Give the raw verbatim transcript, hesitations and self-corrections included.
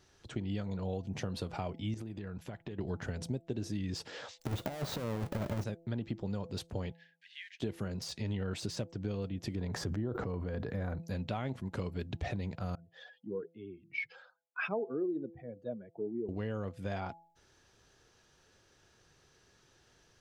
between the young and old in terms of how easily they're infected or transmit the disease. There's also, as many people know at this point, a huge difference in your susceptibility to getting severe COVID and, and dying from COVID depending on your age. How early in the pandemic were we aware of that?